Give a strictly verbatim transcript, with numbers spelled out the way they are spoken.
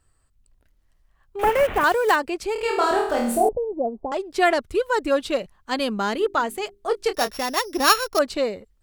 મને સારું લાગે છે કે મારો કન્સલ્ટિંગ વ્યવસાય ઝડપથી વધ્યો છે અને મારી પાસે ઉચ્ચ કક્ષાના ગ્રાહકો છે.